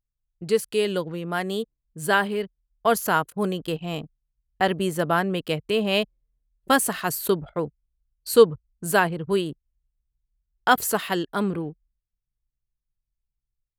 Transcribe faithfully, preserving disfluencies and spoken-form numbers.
جس کے لغوی معنی ظاہر اور صاف ہونے کے ہیں عربی زبان میں کہتے ہیں فصح الصبح صبح ظاہر ہوئی، افصح الامر